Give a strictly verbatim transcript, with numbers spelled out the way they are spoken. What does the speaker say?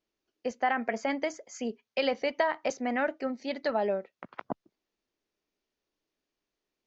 Estarán presentes si Lz es menor que un cierto valor.